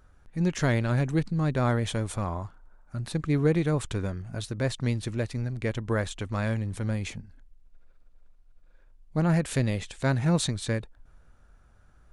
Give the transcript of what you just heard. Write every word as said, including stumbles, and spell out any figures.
In the train I had written my diary so far, and simply read it off to them as the best means of letting them get abreast of my own information. When I had finished, Van Helsing said,